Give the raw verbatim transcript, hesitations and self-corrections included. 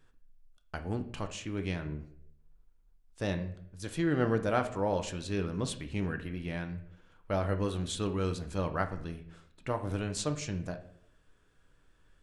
I won't touch you again. Then, as if he remembered that after all she was ill and must be humoured, he began, while her bosom still rose and fell rapidly, to talk with an assumption that